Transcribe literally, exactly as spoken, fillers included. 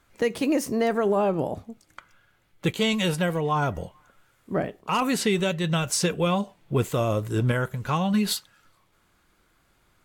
The king is never liable. The king is never liable. Right. Obviously, that did not sit well with uh, the American colonies.